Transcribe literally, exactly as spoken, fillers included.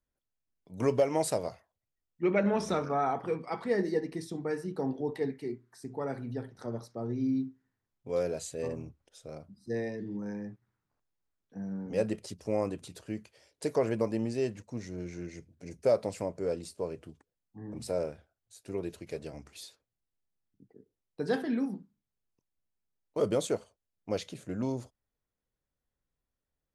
Globalement, ça va. Globalement, ça va. Après, après, il y a il y a des questions basiques. En gros, quel, quel- c'est quoi la rivière qui traverse Paris? Ouais, la Seine, tout ça. Seine, ouais. Mais il y Euh, a des petits points, des petits trucs. Tu sais, quand je vais dans des musées, du coup, je, je, je, je fais attention un peu à l'histoire et tout. Comme hmm. ça, c'est toujours des trucs à dire en plus. T'as déjà fait le Louvre? Ouais, bien sûr. Moi, je kiffe le Louvre.